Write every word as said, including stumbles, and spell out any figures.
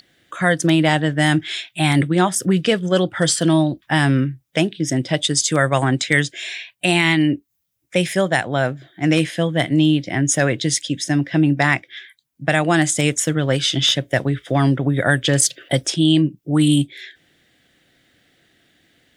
cards made out of them. And we also, we give little personal um, thank yous and touches to our volunteers. And they feel that love and they feel that need. And so it just keeps them coming back. But I want to say it's the relationship that we formed. We are just a team. We